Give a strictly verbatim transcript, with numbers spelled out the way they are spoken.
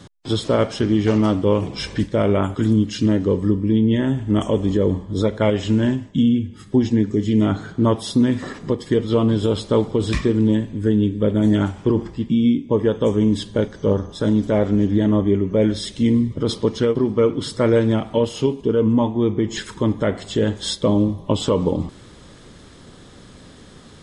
Została przewieziona do szpitala klinicznego w Lublinie na oddział zakaźny i w późnych godzinach nocnych potwierdzony został pozytywny wynik badania próbki i powiatowy inspektor sanitarny w Janowie Lubelskim rozpoczął próbę ustalenia osób, które mogły być w kontakcie z tą osobą.